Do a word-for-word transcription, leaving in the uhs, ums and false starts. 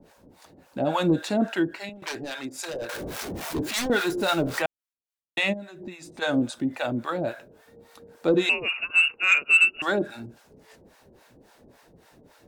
Now when the tempter came to him, he said, "If you are the Son of God, command that these stones become bread." But he written,